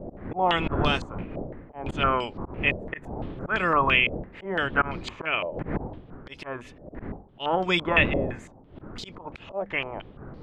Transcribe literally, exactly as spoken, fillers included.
learn the lesson. And so, it, it's literally hear, don't show, because all we get is people talking